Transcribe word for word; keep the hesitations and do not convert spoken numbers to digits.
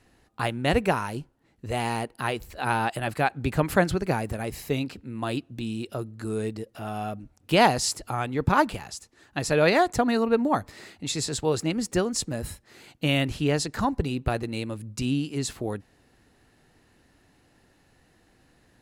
I met a guy that I uh, and I've got become friends with a guy that I think might be a good um, guest on your podcast. I said, oh yeah, tell me a little bit more. And she says, well, his name is Dylan Smith, and he has a company by the name of D is for